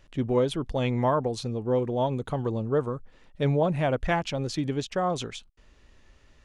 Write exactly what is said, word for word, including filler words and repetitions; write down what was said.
Two boys were playing marbles in the road along the Cumberland River, and one had a patch on the seat of his trousers.